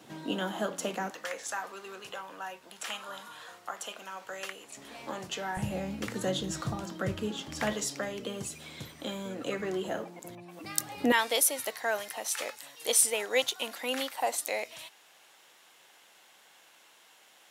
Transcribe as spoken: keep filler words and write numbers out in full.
you know, help take out the braids. I really, really don't like detangling or taking out braids on dry hair because that just causes breakage. So I just sprayed this and it really helped. Now this is the curling custard. This is a rich and creamy custard.